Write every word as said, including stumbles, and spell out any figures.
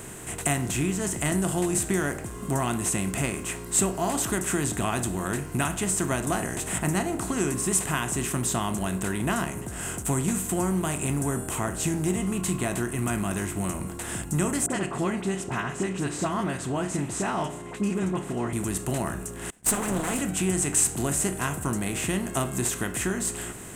And Jesus and the Holy Spirit were on the same page. So all Scripture is God's Word, not just the red letters. And that includes this passage from Psalm one thirty-nine. For you formed my inward parts, you knitted me together in my mother's womb. Notice that according to this passage, the psalmist was himself even before he was born. So in light of Jesus' explicit affirmation of the Scriptures,